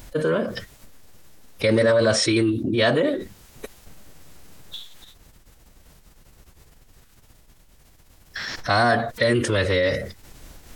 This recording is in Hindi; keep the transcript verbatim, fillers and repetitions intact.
तुम्हें कैमरा वाला सीन याद है? हाँ, टेंथ में थे।